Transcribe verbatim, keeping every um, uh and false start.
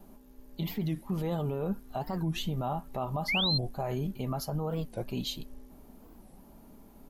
Il fut découvert le à Kagoshima par Masaru Mukai et Masanori Takeishi.